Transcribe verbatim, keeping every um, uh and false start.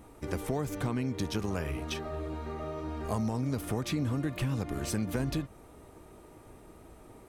The forthcoming digital age. Among the fourteen hundred calibers invented